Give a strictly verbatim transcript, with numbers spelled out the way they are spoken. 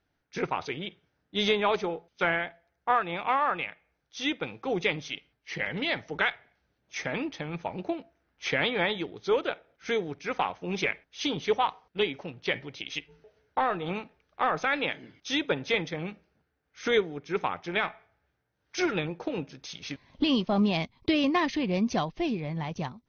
执法随意。意见要求在二零二二年基本构建起全面覆盖、全程防控、全员有责的税务执法风险信息化内控监督体系。二零二三年基本建成税务执法质量智能控制体系。另一方面，对纳税人、缴费人来讲，